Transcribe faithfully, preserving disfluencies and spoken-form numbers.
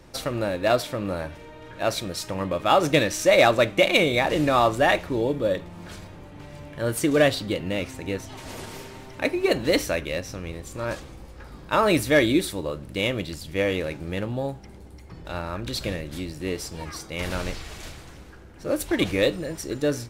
That's from the that was from the that was from the storm buff. I was gonna say, I was like, dang, I didn't know I was that cool, but now let's see what I should get next. I guess I could get this, I guess. I mean, it's not, I don't think it's very useful though. The damage is very like minimal. Uh, I'm just gonna use this and then stand on it. So that's pretty good. That's, it does